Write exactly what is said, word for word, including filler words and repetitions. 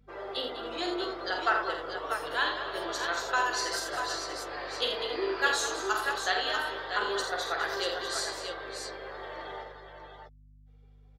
incluyendo la parte proporcional de nuestras pagas extras. En ningún caso afectaría a nuestras vacaciones.